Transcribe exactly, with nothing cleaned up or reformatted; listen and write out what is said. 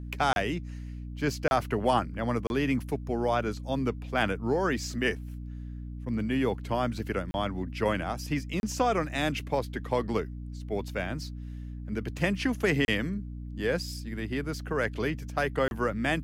K, just after one. Now, one of the leading football writers on the planet, Rory Smith, from the New York Times, if you don't mind, will join us. His insight on Ange Postecoglou, sports fans, and the potential for him, yes, you're going to hear this correctly, to take over at Manchester